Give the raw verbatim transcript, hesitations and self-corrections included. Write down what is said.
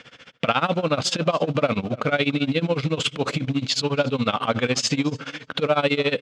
Právo na sebaobranu Ukrajiny nemožno spochybniť s ohľadom na agresiu, ktorá je